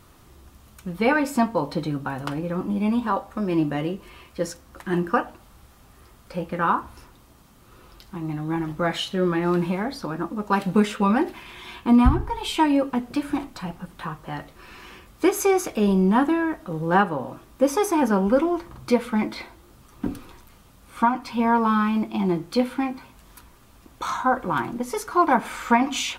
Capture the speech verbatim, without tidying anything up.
Very simple to do, by the way. You don't need any help from anybody. Just unclip, take it off. I'm going to run a brush through my own hair so I don't look like Bushwoman. And now I'm going to show you a different type of top hat. This is another level. This is, has a little different front hairline and a different part line. This is called our French